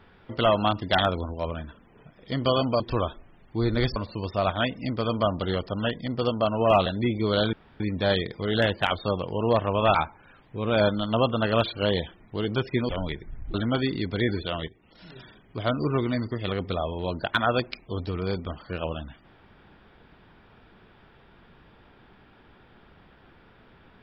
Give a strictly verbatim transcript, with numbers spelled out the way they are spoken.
bilaw maanta gacanada waan qabanayna in badan baan tura way naga soo suuba salaxnay in badan baan bariyootanay in badan baan walaalan dhiig walaalin daay oo ilaahay ka cabsada war war rabada war nabadda nagala shaqeeya war dadkiina u weyday limadii iyo bariyadu soo weyday waxaan u rognay in wixii laga bilaabo waa gacan adag oo dawladeed baan ka qabanayna